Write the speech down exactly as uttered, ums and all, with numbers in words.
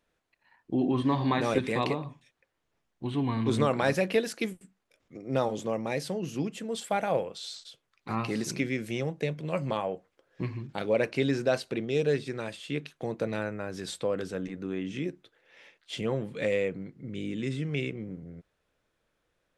O- os normais Não, que aí você tem aqui. fala, os humanos, Os no normais caso. é aqueles que. Não, os normais são os últimos faraós. Ah, Aqueles que sim. viviam um tempo normal. Uhum. Agora, aqueles das primeiras dinastias que conta na- nas histórias ali do Egito, tinham é, milhares de mi-